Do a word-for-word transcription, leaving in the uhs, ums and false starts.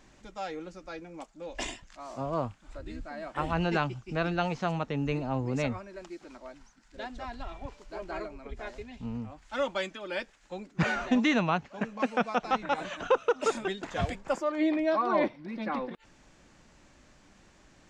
Ito tayo, luso tayo ng McDo. Oo. Oo. So dito tayo. Ang ano lang, meron lang isang matinding ahunin. May isang ahunin lang dito, Nakwan. Dahan-dahan lang ako. Dahan-dahan lang naman tayo. Mm. Ano, twenty ulit? Kung hindi naman. Kung bababa tayo yan, Bilchaw. Pigtas ulit hininga ko eh. Bilchaw.